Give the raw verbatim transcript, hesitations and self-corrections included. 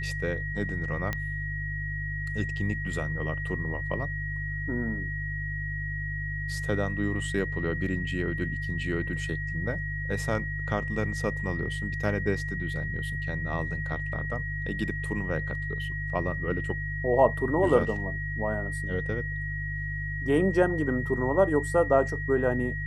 işte ne denir ona? Etkinlik düzenliyorlar, turnuva falan. Hmm. Siteden duyurusu yapılıyor. Birinciye ödül, ikinciye ödül şeklinde. E sen kartlarını satın alıyorsun. Bir tane deste düzenliyorsun kendi aldığın kartlardan. E gidip turnuvaya katılıyorsun falan. Böyle çok Oha, turnuvalardan güzel. var. Vay anasını. Evet evet. Game Jam gibi mi turnuvalar, yoksa daha çok böyle hani